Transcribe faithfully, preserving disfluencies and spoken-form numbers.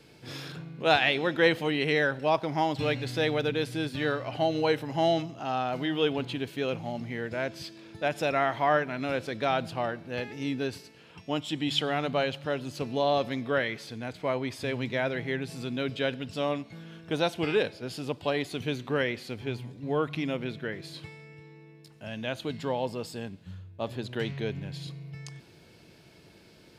Well, hey, we're grateful you're here. Welcome home, as we like to say, whether this is your home away from home. Uh, we really want you to feel at home here. That's that's at our heart, and I know that's at God's heart, that he just wants you to be surrounded by his presence of love and grace. And that's why we say when we gather here, this is a no judgment zone, because that's what it is. This is a place of his grace, of his working of his grace. And that's what draws us in of his great goodness.